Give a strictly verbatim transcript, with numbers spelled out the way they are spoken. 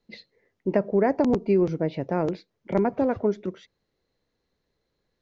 Decorat amb motius vegetals, remata la construcció.